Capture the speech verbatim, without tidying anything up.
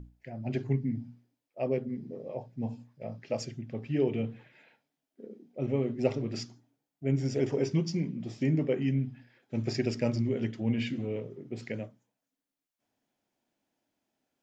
ja, manche Kunden arbeiten auch noch ja, klassisch mit Papier oder, also wie gesagt, aber das, wenn Sie das L V S nutzen, und das sehen wir bei Ihnen, dann passiert das Ganze nur elektronisch über, über Scanner.